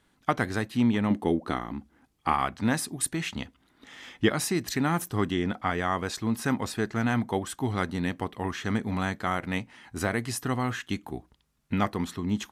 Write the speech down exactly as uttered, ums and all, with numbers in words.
A tak zatím jenom koukám. A dnes úspěšně. Je asi třináct hodin a já ve sluncem osvětleném kousku hladiny pod olšemi u mlékárny zaregistroval štiku. Na tom sluníčku